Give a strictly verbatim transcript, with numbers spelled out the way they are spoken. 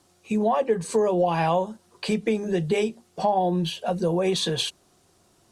He wandered for a while, keeping the date palms of the oasis.